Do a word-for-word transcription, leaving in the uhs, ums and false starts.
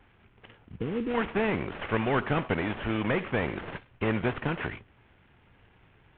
Buy more things from more companies who make things in this country.